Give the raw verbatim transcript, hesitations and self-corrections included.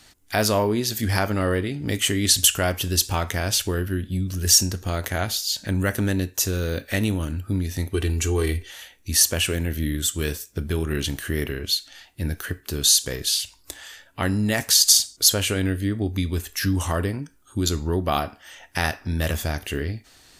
As always, if you haven't already, make sure you subscribe to this podcast wherever you listen to podcasts and recommend it to anyone whom you think would enjoy these special interviews with the builders and creators in the crypto space. Our next special interview will be with Drew Harding, who is a robot at MetaFactory.